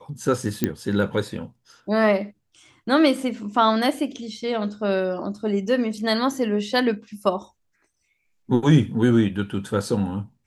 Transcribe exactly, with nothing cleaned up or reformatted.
Ça, c'est sûr, c'est de la pression. Ouais. Non, mais c'est, enfin, on a ces clichés entre, entre les deux, mais finalement, c'est le chat le plus fort. Oui, oui, oui, de toute façon, hein.